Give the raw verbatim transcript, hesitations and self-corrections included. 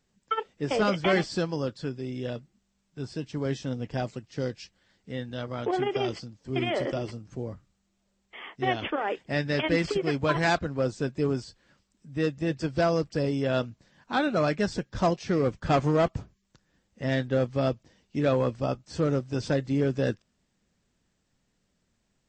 It sounds very similar to the uh, the situation in the Catholic Church in uh, around well, two thousand three, two thousand four. Yeah. That's right. And that and basically what happened was that there was they, they developed a um, I don't know, I guess a culture of cover-up and of uh, you know of uh, sort of this idea that